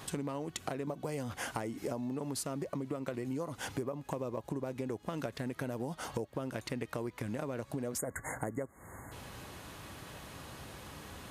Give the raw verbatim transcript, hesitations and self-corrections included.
Tony Mount ale magwaya muno musambe amidwanga le Nioro beba mkwaba bakulu bagenda okwanga atandika nabo okwanga atendeka weekend abala kumi na basatu ajja